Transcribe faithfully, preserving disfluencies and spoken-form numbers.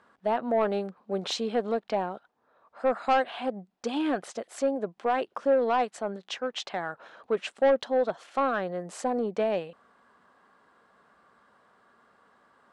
That morning, when she had looked out, her heart had danced at seeing the bright, clear lights on the church tower, which foretold a fine and sunny day.